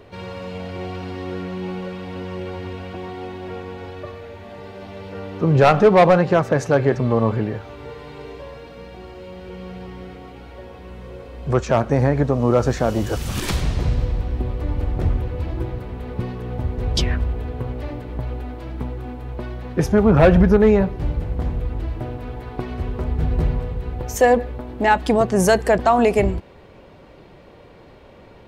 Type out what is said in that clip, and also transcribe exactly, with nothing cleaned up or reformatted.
तुम जानते हो बाबा ने क्या फैसला किया तुम दोनों के लिए? वो चाहते हैं कि तुम नूरा से शादी कर लो। क्या? इसमें कोई हर्ज भी तो नहीं है। सर, मैं आपकी बहुत इज्जत करता हूं, लेकिन